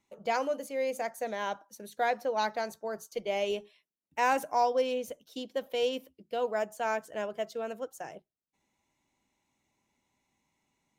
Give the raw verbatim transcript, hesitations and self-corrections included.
download the SiriusXM app, subscribe to Locked On Sports today. As always, keep the faith, go Red Sox, and I will catch you on the flip side.